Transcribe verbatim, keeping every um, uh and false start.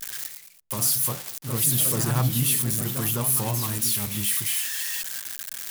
Faço, fa- gosto de fazer rabiscos e depois dar forma a esses rabiscos.